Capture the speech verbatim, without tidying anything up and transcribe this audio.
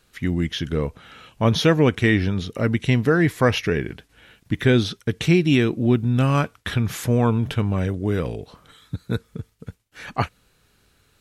a few weeks ago, on several occasions I became very frustrated because Acadia would not conform to my will. I,